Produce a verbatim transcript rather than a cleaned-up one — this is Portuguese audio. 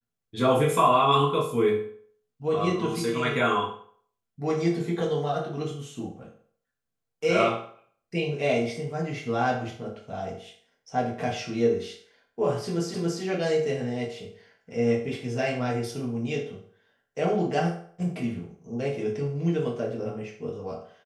Já ouvi falar, mas nunca fui. Não, Bonito não sei fica como é que é, em, não. Bonito fica no Mato Grosso do Sul, pai. É, É? tem, é, eles têm vários lagos naturais, sabe? Cachoeiras. Porra, se você, se você jogar na internet, é, pesquisar imagens sobre Bonito, é um lugar incrível. Um lugar incrível. Eu tenho muita vontade de levar minha esposa lá.